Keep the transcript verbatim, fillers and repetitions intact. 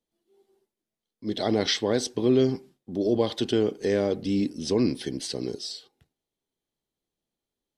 Mit einer Schweißbrille beobachtete er die Sonnenfinsternis.